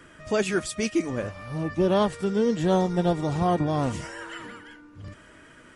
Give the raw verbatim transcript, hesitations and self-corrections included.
Pleasure of speaking with. Uh, good afternoon, gentlemen of the hard line.